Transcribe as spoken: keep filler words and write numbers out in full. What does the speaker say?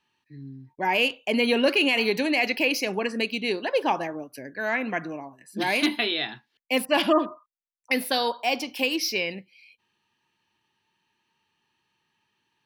Mm. Right? And then you're looking at it, you're doing the education. What does it make you do? Let me call that realtor. Girl, I ain't about doing all this, right? Yeah. And so, and so education